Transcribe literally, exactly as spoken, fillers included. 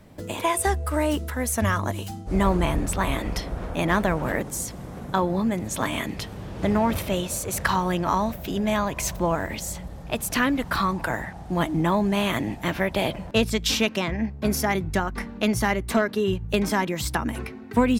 It has a great personality. No man's land. In other words, a woman's land. The North Face is calling all female explorers. It's time to conquer what no man ever did. It's a chicken inside a duck, inside a turkey, inside your stomach. forty